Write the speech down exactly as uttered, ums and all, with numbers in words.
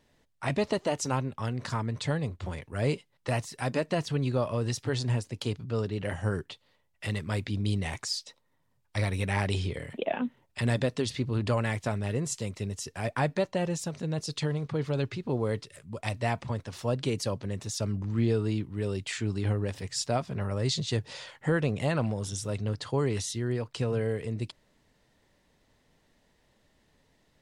I bet that that's not an uncommon turning point, right? That's I bet that's when you go, oh, this person has the capability to hurt, and it might be me next. I got to get out of here. Yeah. And I bet there's people who don't act on that instinct. And it's, I, I bet that is something that's a turning point for other people where it, at that point, the floodgates open into some really, really, truly horrific stuff in a relationship. Hurting animals is like notorious serial killer indicator.